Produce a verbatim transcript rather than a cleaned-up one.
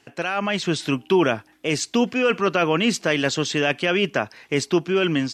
Trama y su estructura. Estúpido el protagonista y la sociedad que habita. Estúpido el mensaje.